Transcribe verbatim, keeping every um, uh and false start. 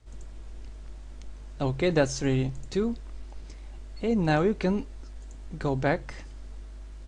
Okay, that's ready too. And now you can go back